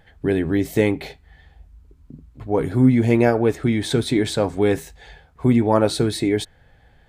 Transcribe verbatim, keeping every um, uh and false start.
really rethink what who you hang out with, who you associate yourself with, who you want to associate yourself.